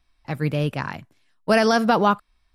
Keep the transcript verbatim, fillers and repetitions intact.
everyday guy. What I love about Walker